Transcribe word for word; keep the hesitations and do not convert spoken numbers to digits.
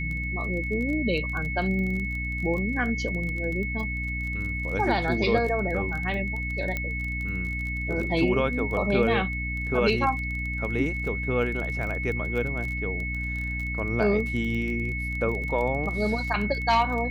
mọi người cứ để khoảng tầm bốn năm triệu một người đi thôi. Ừ, gọi chắc là nó sẽ rơi đâu đấy vào khoảng hai mươi mốt triệu đấy. Ừ, kiểu dự trù thôi, kiểu còn thừa đấy. Thừa thì không? Hợp lý, kiểu thừa thì lại trả lại tiền mọi người thôi mà, kiểu còn lại ừ. thì tớ cũng có mọi người mua sắm tự do thôi.